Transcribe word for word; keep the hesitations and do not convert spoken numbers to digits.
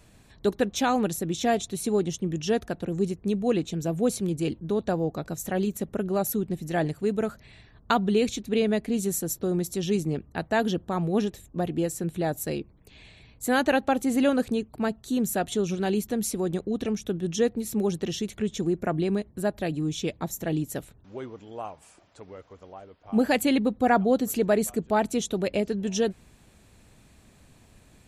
Доктор Чалмерс обещает, что сегодняшний бюджет, который выйдет не более чем за восемь недель до того, как австралийцы проголосуют на федеральных выборах, облегчит время кризиса стоимости жизни, а также поможет в борьбе с инфляцией. Сенатор от партии «Зеленых» Ник Макким сообщил журналистам сегодня утром, что бюджет не сможет решить ключевые проблемы, затрагивающие австралийцев. Мы хотели бы поработать с лейбористской партией, чтобы этот бюджет